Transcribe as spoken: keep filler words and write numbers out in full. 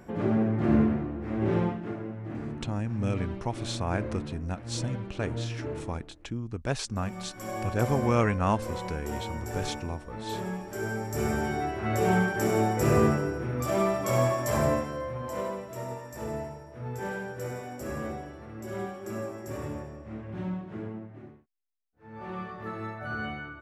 Time Merlin prophesied that in that same place should fight two the best knights that ever were in Arthur's days, and the best lovers.